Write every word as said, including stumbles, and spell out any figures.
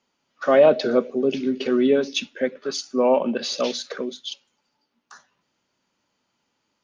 Prior to her political career she practiced law on the South Coast.